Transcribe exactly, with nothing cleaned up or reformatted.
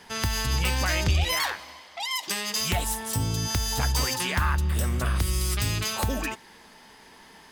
niech поймет, есть такой диагноз. Хули.